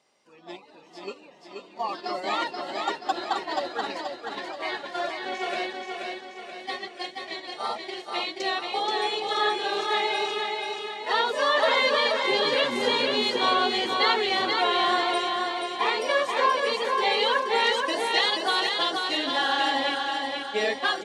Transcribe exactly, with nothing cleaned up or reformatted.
Here comes